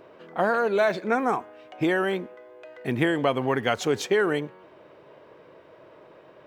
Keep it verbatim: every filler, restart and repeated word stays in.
I heard last, no, no, hearing and hearing by the word of God. So it's hearing